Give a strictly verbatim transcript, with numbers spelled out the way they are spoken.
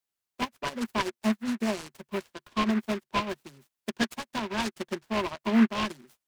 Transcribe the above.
That's why we fight every day to push for common sense policies to protect our right to control our own bodies